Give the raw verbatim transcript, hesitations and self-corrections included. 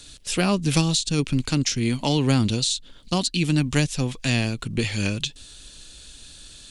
Throughout the vast open country all around us, not even a breath of air could be heard.